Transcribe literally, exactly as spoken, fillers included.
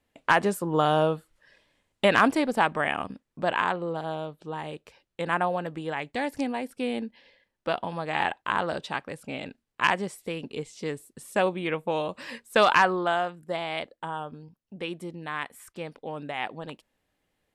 I just love, and I'm tabletop brown, but I love like, and I don't want to be like dark skin, light skin, but oh my God, I love chocolate skin. I just think it's just so beautiful. So I love that um, they did not skimp on that when it